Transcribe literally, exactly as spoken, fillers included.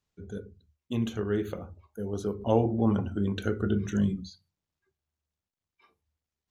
that in Tarifa there was an old woman who interpreted dreams.